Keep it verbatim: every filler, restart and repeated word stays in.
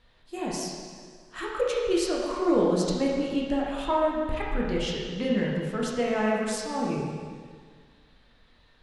Yes. How could you be so cruel as to make me eat that horrid pepper dish at dinner the first day I ever saw you?